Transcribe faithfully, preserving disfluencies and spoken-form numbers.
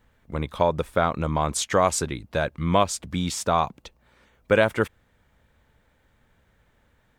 when he called the fountain a monstrosity that must be stopped. But after